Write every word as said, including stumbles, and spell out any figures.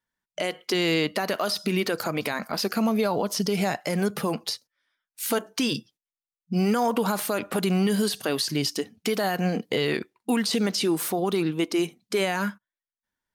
at øh, der er det også billigt at komme i gang. Og så kommer vi over til det her andet punkt. Fordi når du har folk på din nyhedsbrevsliste, det der er den øh, ultimative fordel ved det, det er,